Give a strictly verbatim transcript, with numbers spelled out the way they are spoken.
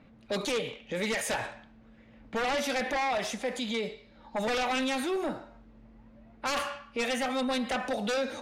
Ok, je vais dire ça. Pour le reste, j'irai pas, je suis fatigué. Envoie-leur un lien Zoom. Ah, et réserve-moi une table pour deux.